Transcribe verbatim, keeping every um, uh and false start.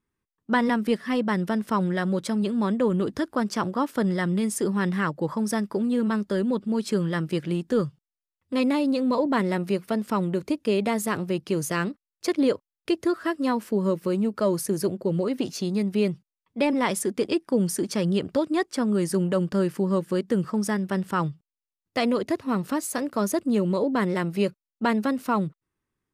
Bàn làm việc hay bàn văn phòng là một trong những món đồ nội thất quan trọng góp phần làm nên sự hoàn hảo của không gian cũng như mang tới một môi trường làm việc lý tưởng. Ngày nay những mẫu bàn làm việc văn phòng được thiết kế đa dạng về kiểu dáng, chất liệu, kích thước khác nhau phù hợp với nhu cầu sử dụng của mỗi vị trí nhân viên, đem lại sự tiện ích cùng sự trải nghiệm tốt nhất cho người dùng đồng thời phù hợp với từng không gian văn phòng. Tại nội thất Hoàng Phát sẵn có rất nhiều mẫu bàn làm việc, bàn văn phòng,